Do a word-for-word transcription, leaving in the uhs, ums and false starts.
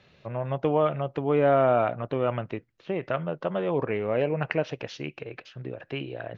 No, no te voy, a- no te voy a, no te voy a mentir. Sí, está, me- está medio aburrido. Hay algunas clases que sí, que, que son divertidas,